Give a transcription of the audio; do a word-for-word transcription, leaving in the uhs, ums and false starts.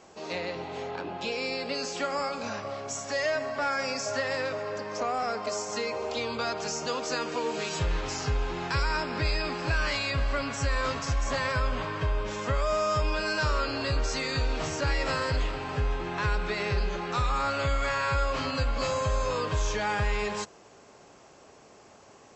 And I'm getting stronger, step by step. The clock is ticking, but there's no time for regrets. I've been flying from town to town, from London to Taiwan. I've been all around the globe trying to